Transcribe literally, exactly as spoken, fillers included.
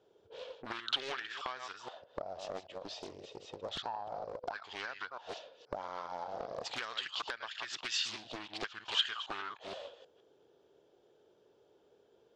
le ton, les phrases bah, c'est vrai que du coup c'est, c'est vachement euh, agréable. Bah, est-ce qu'il y a un truc qui t'a marqué spécifiquement, qui t'a fait le plus rire?